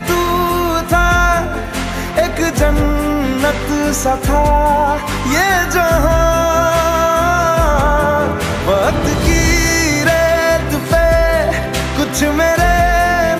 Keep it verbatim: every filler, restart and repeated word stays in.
तू था एक जन्नत सा था ये जहां, वक्त की रेत पे कुछ मेरे